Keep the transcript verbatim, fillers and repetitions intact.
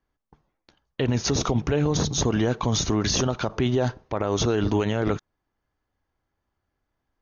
En estos complejos solía construirse una capilla para uso del dueño del occidente.